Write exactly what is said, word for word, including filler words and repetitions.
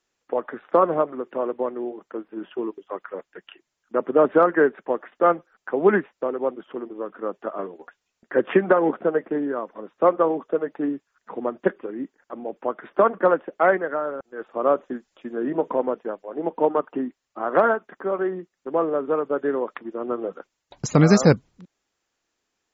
پاکستان هم له طالبانو وغوښتل چې د سولې مذاکرات وکړي. دا په داسې حال کې چې پاکستان کولی شي طالبان د سولې مذاکرات ته اړ وکړي. که چین دا غوښتنه کوي یا افغانستان دا غوښتنه کوي خو منطق لري، اما پاکستان کله چې عین هغه اظهارات چینایي مقامات یا افغاني مقامات کوي هغه تکراري، زما له نظره دا ډېره واقعبینانه نه ده. ستانکزی صاحب